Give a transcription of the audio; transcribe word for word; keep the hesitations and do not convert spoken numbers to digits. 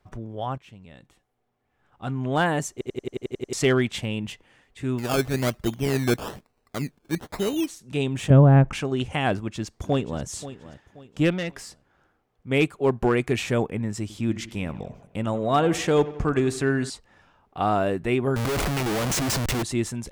watching it. Unless it's a change to open up the game that this game show actually has, which is pointless. Which is pointless. pointless. Gimmicks make or break a show and is a huge gamble. And a lot of show producers, uh, they were good for maybe one season, two seasons,